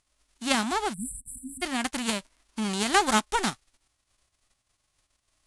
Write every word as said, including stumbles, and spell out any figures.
என் அம்மாவை நடத்துறிய நீ எல்லாம் ஒரு அப்பனா?